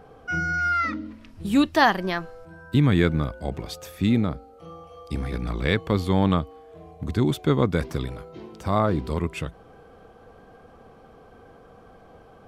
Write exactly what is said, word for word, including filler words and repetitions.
Jutarnja. Ima jedna oblast fina, ima jedna lepa zona gde uspeva detelina, taj doručak.